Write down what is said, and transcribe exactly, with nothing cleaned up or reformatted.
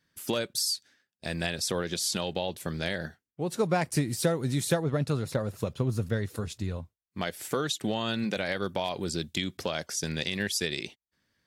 flips, and then it sort of just snowballed from there. Well, let's go back to you start with you start with rentals or start with flips. What was the very first deal? My first one that I ever bought was a duplex in the inner city.